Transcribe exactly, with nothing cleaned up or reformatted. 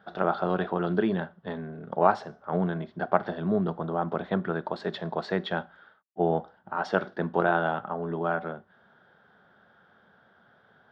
los trabajadores golondrina en, o hacen aún en distintas partes del mundo cuando van, por ejemplo, de cosecha en cosecha o a hacer temporada a un lugar